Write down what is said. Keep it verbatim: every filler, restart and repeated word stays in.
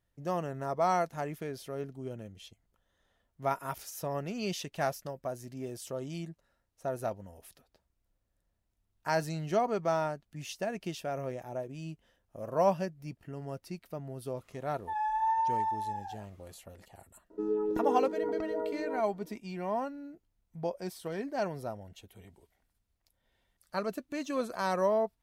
میدان نبرد حریف اسرائیل گویا نمیشیم و افسانه شکست ناپذیری اسرائیل سر زبون افتاد. از اینجا به بعد بیشتر کشورهای عربی راه دیپلماتیک و مذاکره رو جایگزین جنگ با اسرائیل کردن. اما حالا بریم ببینیم که روابط ایران با اسرائیل در اون زمان چطوری بود. البته بجز اعراب